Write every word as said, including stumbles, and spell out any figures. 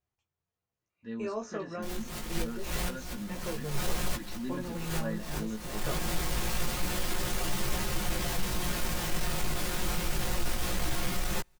There He was also criticism runs the of those Editions Echo personal label, which limited formerly the known player's as ability. Echo.